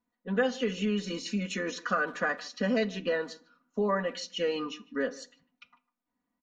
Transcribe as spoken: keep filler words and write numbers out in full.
Investors use these futures contracts to hedge against foreign exchange risk.